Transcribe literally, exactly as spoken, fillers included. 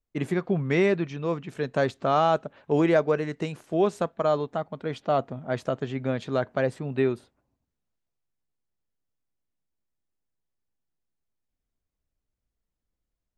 Ele fica com medo de novo de enfrentar a estátua, ou ele agora ele tem força pra lutar contra a estátua, a estátua gigante lá que parece um deus.